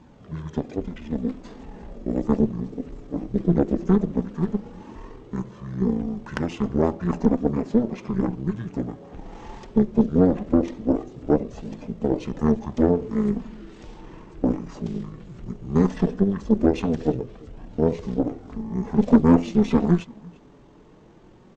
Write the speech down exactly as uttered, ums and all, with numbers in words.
Puis là, c'est moins pire que la première fois, parce qu'il y a le midi quand même. Donc pour moi, je pense que voilà, il ne faut pas se préoccuper, et voilà, il faut, mais surtout, il faut penser autrement. Je pense que voilà, le commerce, le service,